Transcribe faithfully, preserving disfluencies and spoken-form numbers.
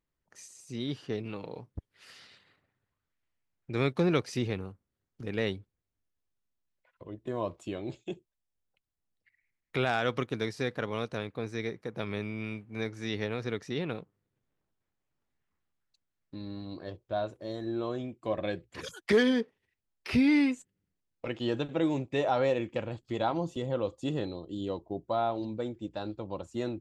Oxígeno. No me con el oxígeno, de ley. Última opción. Claro, porque el dióxido de carbono también consigue que también tiene oxígeno, es el oxígeno. Mm, estás en lo incorrecto. ¿Qué? ¿Qué? Porque yo te pregunté, a ver, el que respiramos si es el oxígeno y ocupa un veintitanto por ciento.